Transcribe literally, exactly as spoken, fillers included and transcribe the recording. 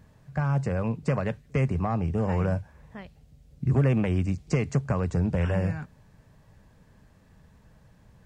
家長即係或者爹哋媽咪都好啦。係。如果你未即係足夠嘅準備咧。